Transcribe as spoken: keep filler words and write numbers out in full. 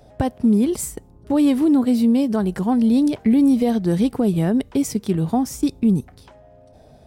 Pat Mills, pourriez-vous nous résumer dans les grandes lignes l'univers de Requiem et ce qui le rend si unique ?